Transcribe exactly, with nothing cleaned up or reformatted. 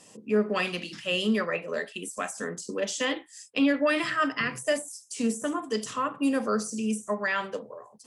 You're going to be paying your regular Case Western tuition, and you're going to have access to some of the top universities around the world.